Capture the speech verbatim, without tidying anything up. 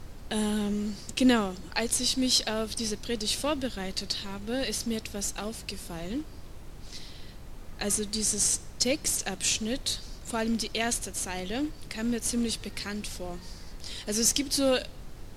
Ähm, genau, als ich mich auf diese Predigt vorbereitet habe, ist mir etwas aufgefallen. Also dieses Textabschnitt, vor allem die erste Zeile, kam mir ziemlich bekannt vor. Also es gibt so